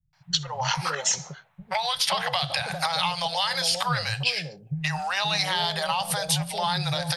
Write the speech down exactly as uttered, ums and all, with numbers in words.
It's been a while. Well, let's talk about that. Uh, on the line of scrimmage, you really had an offensive line that I